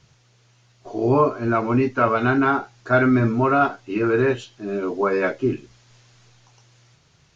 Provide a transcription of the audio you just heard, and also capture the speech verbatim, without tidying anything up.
Jugó en la Bonita Banana, Carmen Mora y Everest en el Guayaquil.